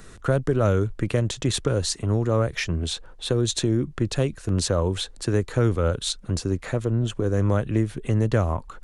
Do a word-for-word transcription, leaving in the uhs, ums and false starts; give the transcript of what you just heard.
crowd below began to disperse in all directions so as to betake themselves to their coverts and to the caverns where they might live in the dark.